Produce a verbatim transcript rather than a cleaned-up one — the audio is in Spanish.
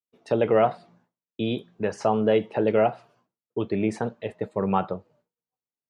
Telegraph y The Sunday Telegraph utilizan este formato.